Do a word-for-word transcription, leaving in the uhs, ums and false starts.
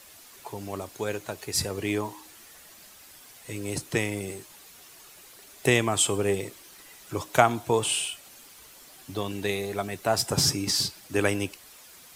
como la puerta que se abrió en este tema sobre los campos donde la metástasis de la iniquidad